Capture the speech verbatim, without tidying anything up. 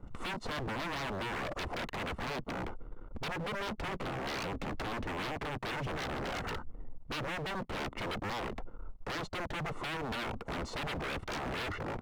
featured no idea of what could have happened, but it did not take him long to come to one conclusion on the matter. It had been captured at night, thrust into the full mount and semi-drift on the ocean,